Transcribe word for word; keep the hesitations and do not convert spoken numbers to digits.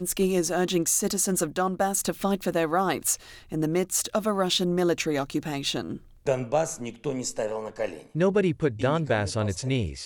Zelensky is urging citizens of Donbass to fight for their rights in the midst of a Russian military occupation. Nobody put Donbass on its knees.